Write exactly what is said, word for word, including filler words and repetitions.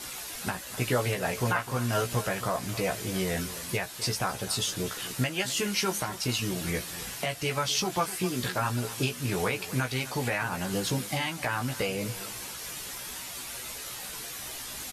Nej, det gjorde vi heller ikke. Hun Nej. var kun med på balkongen der i, øh, ja, til start og til slut. Men jeg synes jo faktisk, Julie, at det var super fint rammet ind jo, ikke? Når det kunne være anderledes. Hun er en gammel dame.